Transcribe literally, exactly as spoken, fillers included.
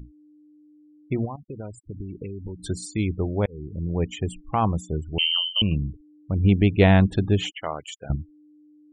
He wanted us to be able to see the way in which His promises were obtained when He began to discharge them.